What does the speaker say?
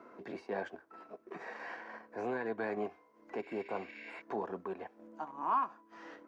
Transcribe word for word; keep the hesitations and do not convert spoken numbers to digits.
и присяжных. Знали бы они, какие там споры были. Ага.